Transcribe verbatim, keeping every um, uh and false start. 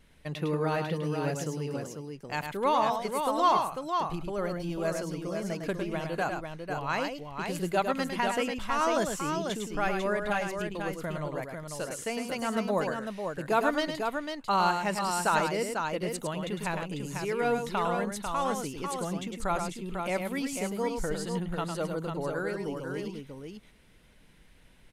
and who arrived in the U S illegally. After all, it's the law. The people are in the U S illegally and they could be rounded up. Why? Because the government has a policy to prioritize people with criminal records. So the same thing on the border. The government uh, has decided that it's going to have a zero-tolerance policy. It's going to prosecute every single person who comes over the border illegally.